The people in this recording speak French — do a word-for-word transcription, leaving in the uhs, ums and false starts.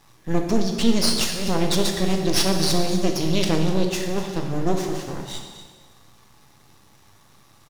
Le polypile est situé dans l'exosquelette de chaque zooïde et dirige la nourriture vers le lophophore.